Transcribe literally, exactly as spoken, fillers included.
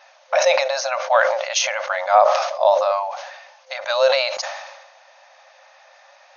I think it is an important issue to bring up, although the ability to